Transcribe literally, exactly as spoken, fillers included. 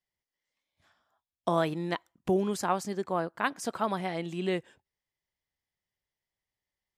Og inden bonusafsnittet går i gang, så kommer her en lille